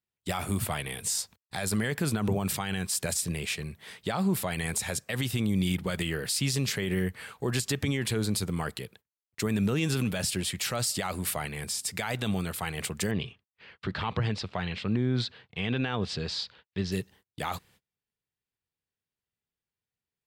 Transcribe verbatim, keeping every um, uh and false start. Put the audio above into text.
Yahoo Finance. As America's number one finance destination, Yahoo Finance has everything you need, whether you're a seasoned trader or just dipping your toes into the market. Join the millions of investors who trust Yahoo Finance to guide them on their financial journey. For comprehensive financial news and analysis, visit Yahoo.